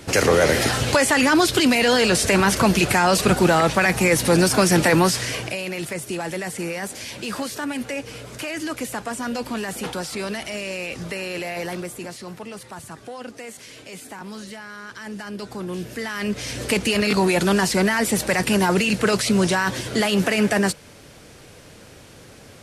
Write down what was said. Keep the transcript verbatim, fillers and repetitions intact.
que rogar aquí. Pues salgamos primero de los temas complicados, procurador, para que después nos concentremos en el Festival de las Ideas. Y justamente, ¿qué es lo que está pasando con la situación eh, de la, la investigación por los pasaportes? Estamos ya andando con un plan que tiene el gobierno nacional. Se espera que en abril próximo ya la imprenta nacional